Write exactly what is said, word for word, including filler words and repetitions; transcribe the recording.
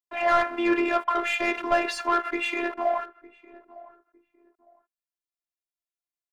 The art and beauty of crocheted lace were appreciated more.